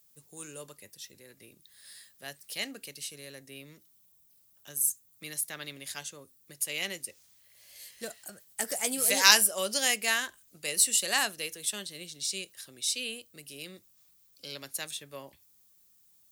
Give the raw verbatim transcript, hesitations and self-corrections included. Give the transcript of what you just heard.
והוא לא בקטע של ילדים, ואת כן בקטע של ילדים, אז מן הסתם אני מניחה שהוא מציין את זה. לא, אני... ואז אני... עוד רגע, באיזשהו שלב, דייט ראשון, שני, שלישי, חמישי, מגיעים למצב שבו